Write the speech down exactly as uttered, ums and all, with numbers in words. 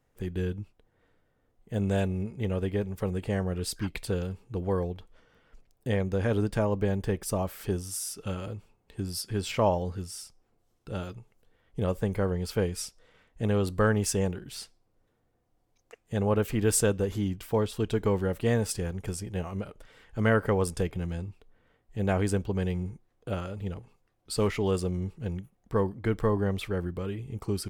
they did. And then, you know, they get in front of the camera to speak to the world. And the head of the Taliban takes off his uh, his his shawl, his uh, you know, thing covering his face, and it was Bernie Sanders. And what if he just said that he forcefully took over Afghanistan because, you know, America wasn't taking him in, and now he's implementing uh, you know, socialism and pro- good programs for everybody, inclusive